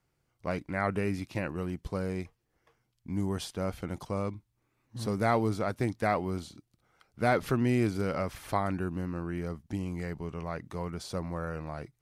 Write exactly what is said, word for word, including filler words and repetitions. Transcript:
Like nowadays, you can't really play newer stuff in a club. Mm-hmm. So that was, I think that was, that for me is a, a fonder memory of being able to like go to somewhere and like